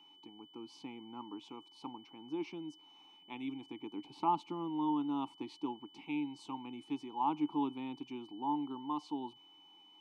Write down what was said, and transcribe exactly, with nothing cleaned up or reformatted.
with those same numbers. So if someone transitions, and even if they get their testosterone low enough, they still retain so many physiological advantages, longer muscles,